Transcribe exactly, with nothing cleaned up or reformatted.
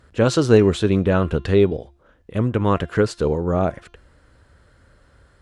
Just as they were sitting down to table, M. de Monte Cristo arrived.